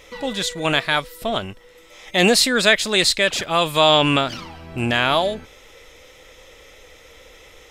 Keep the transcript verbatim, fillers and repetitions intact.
People just want to have fun. And this here is actually a sketch of, um, now.